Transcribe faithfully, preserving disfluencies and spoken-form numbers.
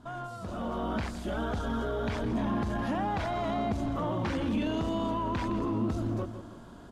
Hey, only you.